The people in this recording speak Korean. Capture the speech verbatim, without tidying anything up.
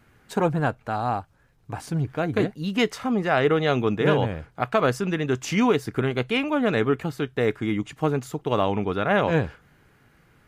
처럼 해놨다. 맞습니까 이게? 그러니까 이게 참 이제 아이러니한 건데요. 네네. 아까 말씀드린 저 지오에스 그러니까 게임 관련 앱을 켰을 때 그게 육십 퍼센트 속도가 나오는 거잖아요. 네.